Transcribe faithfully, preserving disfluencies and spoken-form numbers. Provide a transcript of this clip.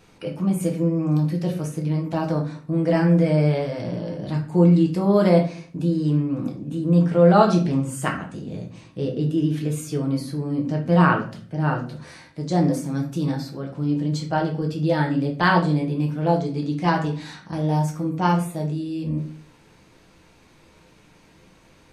È come se Twitter fosse diventato un grande raccoglitore di, di necrologi pensati e, e, e di riflessioni su, peraltro, peraltro, leggendo stamattina su alcuni principali quotidiani le pagine di necrologi dedicati alla scomparsa di